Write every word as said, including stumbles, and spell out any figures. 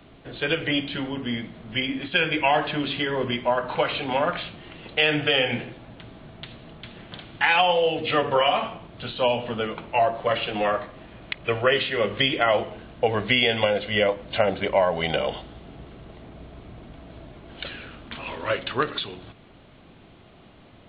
Instead of B two would be B, instead of the R twos here would be R question marks, and then algebra to solve for the R question mark, the ratio of V out over V in minus V out times the R we know. All right, terrific. So